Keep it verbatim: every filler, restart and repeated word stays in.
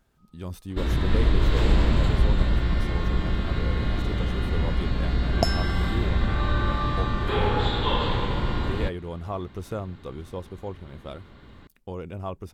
Jon Stewarts The Daily Show. Jag såg den för massa år sedan. Han hade slutat sig för att vara till en, en halv miljon. Och det är ju då en halv procent av U S A:s befolkning ungefär. Och den halv procent